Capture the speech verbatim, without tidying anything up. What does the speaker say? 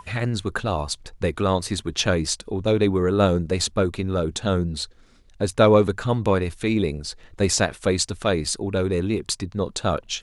Hands were clasped, their glances were chaste. Although they were alone, they spoke in low tones. As though overcome by their feelings, they sat face to face, although their lips did not touch.